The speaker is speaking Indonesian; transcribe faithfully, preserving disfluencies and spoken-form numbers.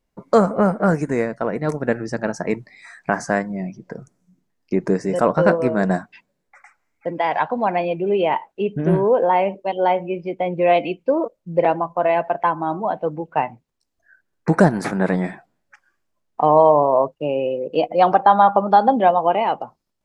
eh eh eh gitu ya. Kalau ini aku benar bisa ngerasain rasanya gitu. Gitu sih. Kalau kakak Betul. gimana? Bentar, aku mau nanya dulu ya. Itu Hmm. Life When Life Gives You Tangerine itu drama Korea pertamamu atau bukan? Bukan sebenarnya. Oh, oke. Ya, yang pertama kamu tonton drama Korea apa?